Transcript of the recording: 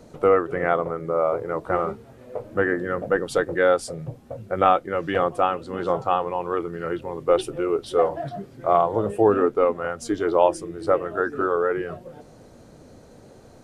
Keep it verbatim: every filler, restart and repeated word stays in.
throw everything at them and uh, you know, kind of make it, you know, make him second guess and, and not, you know, be on time, because when he's on time and on rhythm, you know, he's one of the best to do it. So uh, I'm looking forward to it though, man. C J's awesome. He's having a great career already, and